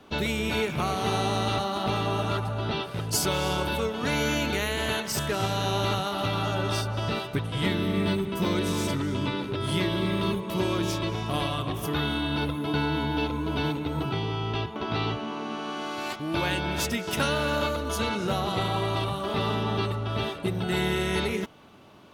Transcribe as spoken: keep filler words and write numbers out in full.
Be hard, suffering and scars, but you push through, you push on through. Wednesday comes along, you nearly